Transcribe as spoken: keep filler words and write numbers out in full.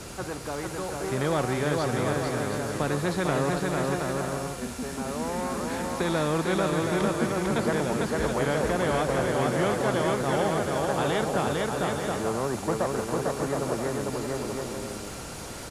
Tiene barriga de senador. Parece senador, senador. Celador de la red de la red. Era el Canevaca, volvió el Canevaca. Alerta, alerta. No, no, disculpa, disculpa, estoy viendo muy bien, muy bien.